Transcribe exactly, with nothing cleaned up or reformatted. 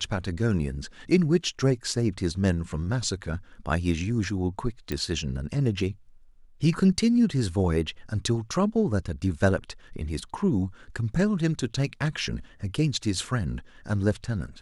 Patagonians, in which Drake saved his men from massacre by his usual quick decision and energy, he continued his voyage until trouble that had developed in his crew compelled him to take action against his friend and lieutenant.